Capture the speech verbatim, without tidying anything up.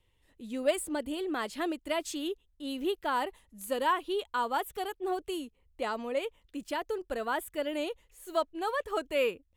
यू.एस.मधील माझ्या मित्राची EV car जराही आवाज करत नव्हती त्यामुळे तिच्यातून प्रवास करणे स्वप्नवत होते.